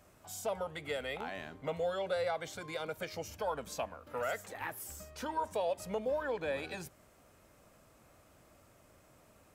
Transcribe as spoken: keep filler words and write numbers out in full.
Summer beginning. I am. Memorial Day, obviously the unofficial start of summer, correct? Yes. True or false, Memorial Day is